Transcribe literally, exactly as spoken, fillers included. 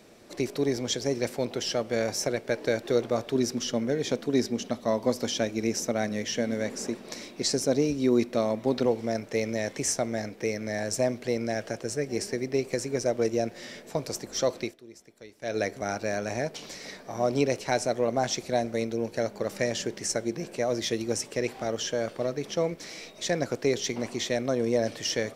aktív turizmus az egyre fontosabb szerepet tölt be a turizmuson belül, és a turizmusnak a gazdasági részaránya is növekszik. És ez a régió itt a Bodrog mentén, Tisza mentén, Zemplénnel, tehát az egész vidék, ez igazából egy ilyen fantasztikus aktív turisztikai fellegvár lehet. Ha Nyíregyházáról a másik irányba indulunk el, akkor a Felső Tisza vidéke, az is egy igazi kerékpáros paradicsom, és ennek a térségnek is ilyen nagyon jelentős